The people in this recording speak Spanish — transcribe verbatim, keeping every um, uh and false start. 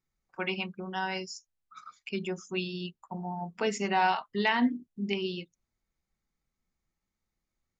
Por ejemplo, una vez que yo fui como, pues era plan de ir